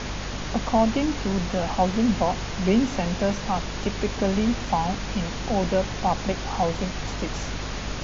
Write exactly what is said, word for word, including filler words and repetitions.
According to the Housing Board, bin centres are typically found in older public housing estates.